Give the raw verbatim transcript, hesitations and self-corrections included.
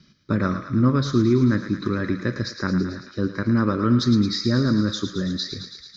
Però no va assolir una titularitat estable i alternava l'onze inicial amb la suplència.